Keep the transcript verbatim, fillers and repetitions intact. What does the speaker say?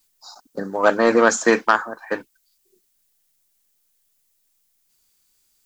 المغنية دي مثلت مع أحمد حلمي.